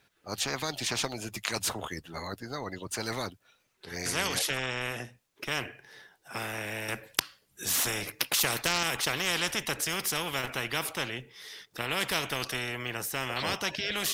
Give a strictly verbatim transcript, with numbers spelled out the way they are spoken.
עד שהבנתי שיש שם איזה תקרת זכוכית, ואמרתי, זהו, אני רוצה לבד. זהו, ש... כן. זה, כשאתה, כשאני העליתי את הציוץ ההוא ואתה הגבת לי, אתה לא הכרת אותי מן הסתם, ואמרת כאילו